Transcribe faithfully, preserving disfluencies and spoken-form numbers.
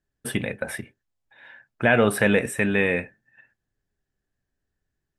Tocineta, sí. Claro, se le, se le,